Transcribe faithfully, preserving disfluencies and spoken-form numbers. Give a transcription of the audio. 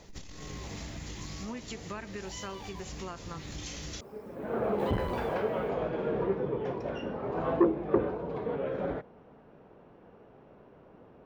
Мультик Барби русалки бесплатно.